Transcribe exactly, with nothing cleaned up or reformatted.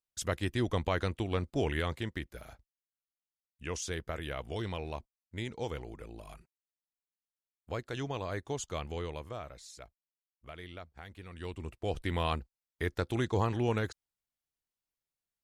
Sväki tiukan paikan tullen puoliaankin pitää. Jos ei pärjää voimalla, niin oveluudellaan. Vaikka Jumala ei koskaan voi olla väärässä, välillä hänkin on joutunut pohtimaan, että tulikohan luoneeksi